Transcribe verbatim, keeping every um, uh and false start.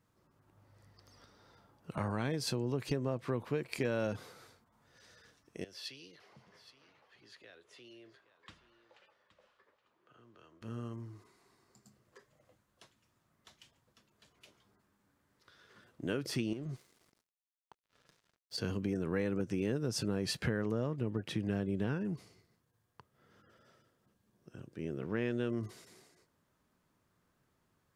All right, so we'll look him up real quick uh, and see. See if he's got a team. Boom, boom, boom. No team. So he'll be in the random at the end. That's a nice parallel, number two ninety-nine. That'll be in the random.